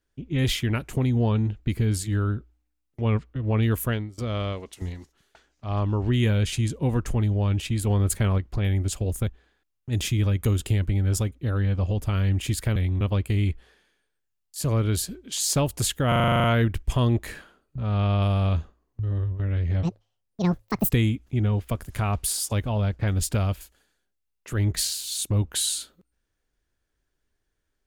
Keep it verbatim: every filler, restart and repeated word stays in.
ish. You're not twenty-one because you're one of one of your friends. Uh, what's her name? Uh, Maria. She's over twenty-one. She's the one that's kind of like planning this whole thing, and she like goes camping in this like area the whole time. She's kind of like a so it is self-described punk. Uh, where did I have? You know, fuck the state. You know, fuck the cops. Like all that kind of stuff. Drinks, smokes.